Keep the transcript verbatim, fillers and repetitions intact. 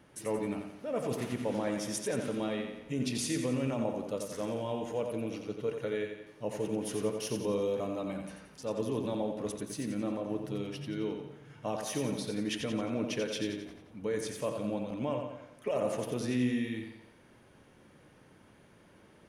extraordinar. Dar a fost echipa mai insistentă, mai incisivă. Noi n-am avut astăzi. Am avut foarte mulți jucători care au fost mult sub, sub randament. S-a văzut, n-am avut prospețime, n-am avut, știu eu, acțiuni, să ne mișcăm mai mult, ceea ce băieții fac în mod normal. Clar, a fost o zi